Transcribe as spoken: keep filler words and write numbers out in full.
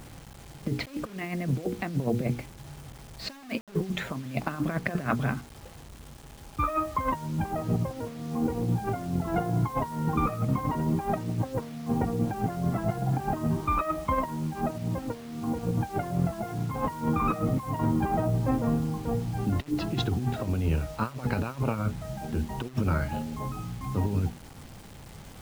De twee konijnen Bob en Bobek. Samen in de hoed van meneer Abracadabra. Dit is de hoed van meneer Abracadabra, de tovenaar. Er wonen